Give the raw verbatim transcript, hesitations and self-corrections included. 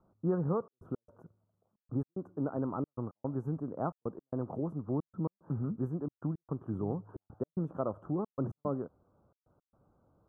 Ihr hört es vielleicht. Wir sind in einem anderen Raum. Wir sind in Erfurt, in einem großen Wohnzimmer. Mhm. Wir sind im Studio von Clouseau. Der ist nämlich gerade auf Tour und ist mal